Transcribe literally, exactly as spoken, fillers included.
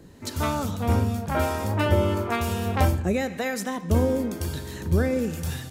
Yet there's that bold, brave